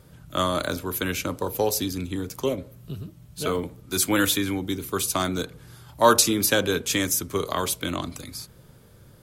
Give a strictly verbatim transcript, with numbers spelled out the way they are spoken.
uh, as we're finishing up our fall season here at the club. Mm-hmm. So yeah. This winter season will be the first time that our teams had a chance to put our spin on things.